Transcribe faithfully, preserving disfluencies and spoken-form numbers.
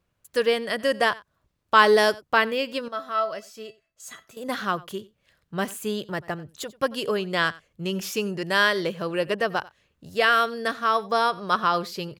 Restaurant ꯑꯗꯨꯗ ꯄꯥꯂꯛ ꯄꯅꯤꯔꯒꯤ ꯃꯍꯥꯎ ꯑꯁꯤ ꯁꯥꯊꯤꯅ ꯍꯥꯎꯈꯤ꯫ ꯃꯁꯤ ꯃꯇꯝ ꯆꯨꯞꯄꯒꯤ ꯑꯣꯏꯅ ꯅꯤꯡꯁꯤꯡꯗꯨꯅ ꯂꯩꯍꯧꯔꯒꯗꯕ ꯌꯥꯝꯅ ꯍꯥꯎꯕ ꯃꯍꯥꯎꯁꯤꯡ